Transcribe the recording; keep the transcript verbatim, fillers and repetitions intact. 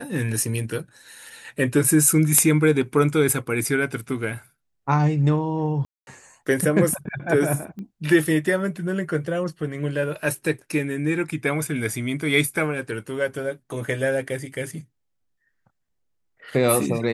en el nacimiento. Entonces, un diciembre de pronto desapareció la tortuga. Ay, no. Pensamos, pues, definitivamente no la encontramos por ningún lado, hasta que en enero quitamos el nacimiento y ahí estaba la tortuga toda congelada casi, casi. Pero Sí. sobre